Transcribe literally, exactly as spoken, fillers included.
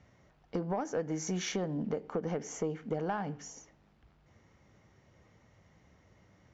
It was a decision that could have saved their lives.